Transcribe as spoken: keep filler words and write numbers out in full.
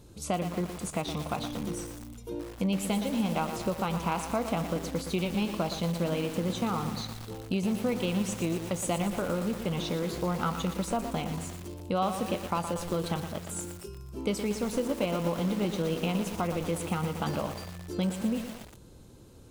set of group discussion questions. In the extension handouts, you'll find taskbar templates for student-made questions related to the challenge. Use them for a gaming scoot, a center for early finishers, or an option for subplans. You'll also get process flow templates. This resource is available individually and as part of a discounted bundle. Links can be